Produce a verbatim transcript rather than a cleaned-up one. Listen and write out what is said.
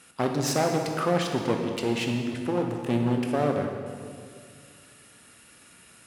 I decided to crush the deputation before the thing went farther.